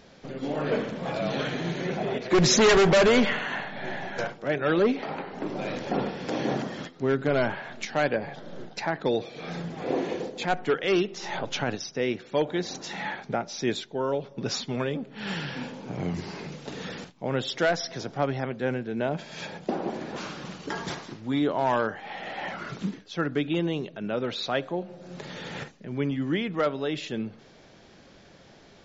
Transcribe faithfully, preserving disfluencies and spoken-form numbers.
Good morning. It's good to see everybody bright and early. We're going to try to tackle chapter eight. I'll try to stay focused, not see a squirrel this morning. Um, I want to stress, because I probably haven't done it enough, we are sort of beginning another cycle. And when you read Revelation,